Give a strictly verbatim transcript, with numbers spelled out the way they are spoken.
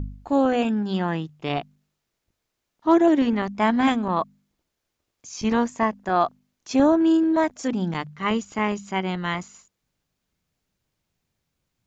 公園において、ホロルの卵、白里、町民祭りが開催されます。